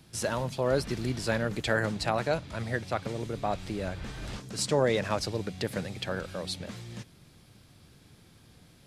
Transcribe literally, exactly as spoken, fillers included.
This is Alan Flores, the lead designer of Guitar Hero Metallica. I'm here to talk a little bit about the, uh, the story and how it's a little bit different than Guitar Hero Aerosmith.